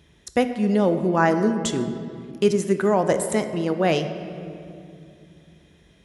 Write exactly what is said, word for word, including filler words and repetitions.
Expect you know who I allude to. It is the girl that sent me away.